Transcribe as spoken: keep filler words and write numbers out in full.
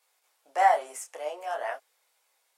bergsprängare,